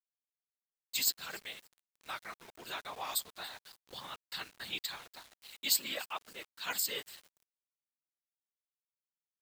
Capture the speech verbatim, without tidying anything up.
जिस घर में नकारात्मक ऊर्जा का वास होता है वहां धन नहीं ठहरता। इसलिए अपने घर से